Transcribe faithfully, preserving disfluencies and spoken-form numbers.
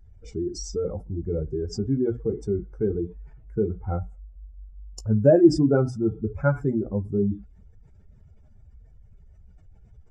actually it's uh, often a good idea. So do the earthquake to clearly clear the path. And then it's all down to the, the pathing of the